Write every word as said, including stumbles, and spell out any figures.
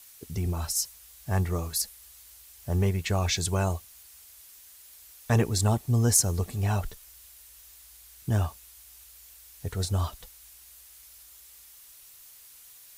Dimas and Rose, and maybe Josh as well. And it was not Melissa looking out. No, it was not.